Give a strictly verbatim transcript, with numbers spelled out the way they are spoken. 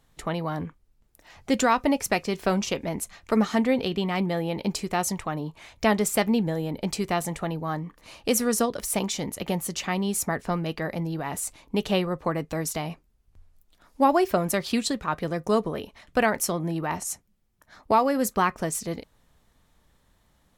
twenty-one. The drop in expected phone shipments from one hundred eighty-nine million in two thousand twenty down to seventy million in two thousand twenty-one is a result of sanctions against the Chinese smartphone maker in the U S, Nikkei reported Thursday. Huawei phones are hugely popular globally, but aren't sold in the U S. Huawei was blacklisted